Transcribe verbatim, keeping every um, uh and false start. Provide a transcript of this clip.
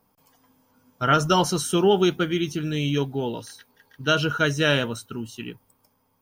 Раздался суровый и повелительный ее голос: даже хозяева струсили.